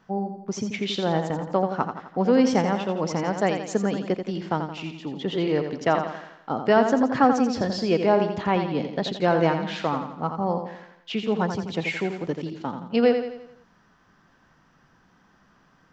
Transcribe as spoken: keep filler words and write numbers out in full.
我不幸去世了还是怎样都好，我都会想要说，我想要在这么一个地方居住，就是一个比较呃不要这么靠近城市，也不要离太远，但是比较凉爽，然后居住环境比较舒服的地方，因为